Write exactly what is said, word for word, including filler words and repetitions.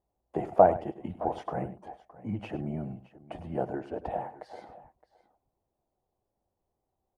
They fight at equal strength, each immune to the other's attacks.